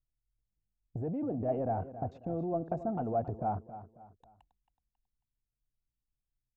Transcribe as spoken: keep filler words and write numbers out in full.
Zabibin da'ira a cikin ruwan ƙasan Alwatika.